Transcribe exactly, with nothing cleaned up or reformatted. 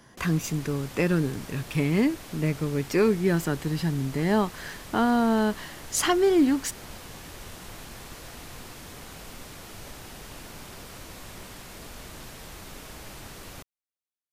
당신도 때로는 이렇게 네 곡을 쭉 이어서 들으셨는데요. 아, 삼일육